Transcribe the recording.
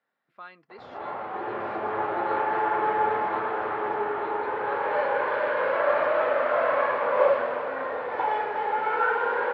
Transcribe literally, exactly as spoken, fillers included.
Find this